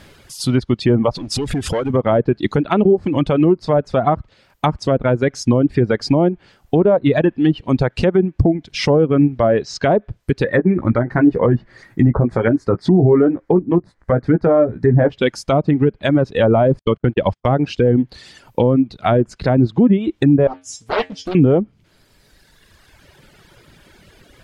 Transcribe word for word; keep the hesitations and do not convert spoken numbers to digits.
zu diskutieren, was uns so viel Freude bereitet. Ihr könnt anrufen unter null zwei zwei acht acht zwei drei sechs neun vier sechs neun oder ihr addet mich unter kevin punkt scheuren bei Skype. Bitte adden und dann kann ich euch in die Konferenz dazu holen und nutzt bei Twitter den Hashtag StartingGridMSRLive. Dort könnt ihr auch Fragen stellen. Und als kleines Goodie in der zweiten Stunde